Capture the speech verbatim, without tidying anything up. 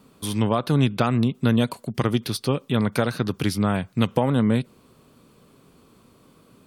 разузнавателни данни на няколко правителства я накараха да признае. Напомняме,